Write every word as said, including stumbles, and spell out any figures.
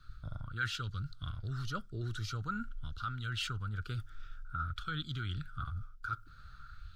어, 열 시 오 분 어, 오후죠. 오후 두 시 오 분 어, 밤 열 시 오 분 이렇게 어, 토요일 일요일 어, 각